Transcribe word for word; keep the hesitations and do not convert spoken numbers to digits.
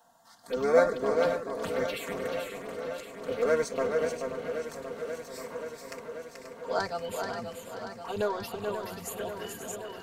El breve, el breve, el breve es para el breve. Flag on this, flag on this, flag on this. I know where, I know where,